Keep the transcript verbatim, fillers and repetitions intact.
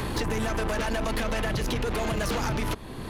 Just they love it, but I never covered. I just keep it going, that's why I be